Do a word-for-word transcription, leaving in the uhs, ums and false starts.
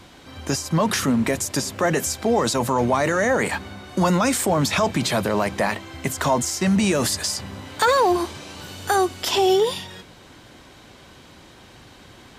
The smoke shroom gets to spread its spores over a wider area. When life forms help each other like that, it's called symbiosis. Oh, okay.